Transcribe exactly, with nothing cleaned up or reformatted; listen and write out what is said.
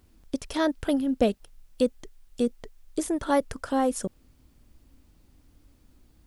It can't bring him back. It, it isn't right to cry so.